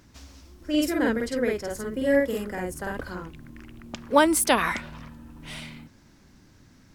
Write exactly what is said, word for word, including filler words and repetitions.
Please remember to rate us on V R Game Guides dot com. One star.